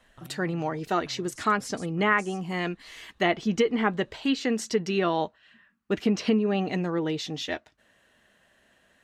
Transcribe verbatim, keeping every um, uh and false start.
to her anymore. He felt like she was constantly nagging him, that he didn't have the patience to deal with continuing in the relationship.